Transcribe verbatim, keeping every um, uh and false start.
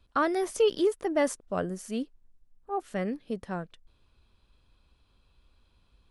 Honesty is the best policy, often he thought.